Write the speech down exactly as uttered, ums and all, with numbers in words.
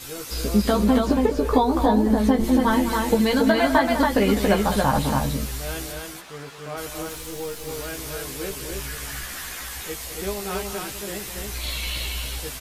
Então faz isso conta, né? Sete reais por menos da metade do preço da passagem.